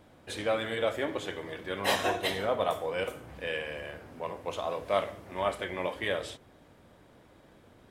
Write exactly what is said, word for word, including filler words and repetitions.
La necesidad de inmigración pues, se convirtió en una oportunidad para poder eh, bueno, pues, adoptar nuevas tecnologías.